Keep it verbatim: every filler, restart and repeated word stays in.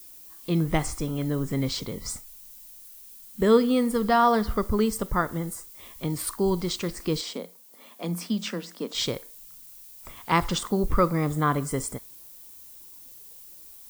investing in those initiatives. Billions of dollars for police departments, and school districts get shit, and teachers get shit. After school programs not existent.